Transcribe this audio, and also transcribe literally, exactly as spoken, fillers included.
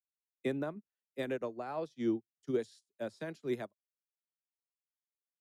in them, and it allows you to es- essentially have